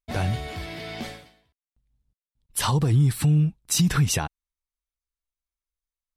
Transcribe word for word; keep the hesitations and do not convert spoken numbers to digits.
单。草本一封击退下